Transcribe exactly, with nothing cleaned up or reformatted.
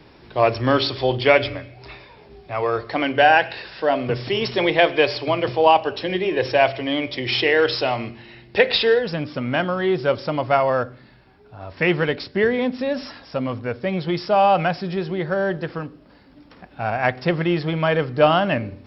God's merciful judgment. Now we're coming back from the feast, and we have this wonderful opportunity this afternoon to share some pictures and some memories of some of our uh, favorite experiences, some of the things we saw, messages we heard, different uh, activities we might have done, and